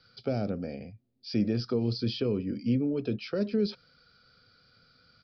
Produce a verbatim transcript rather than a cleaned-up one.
Spider-Man. See, this goes to show you, even with the treacherous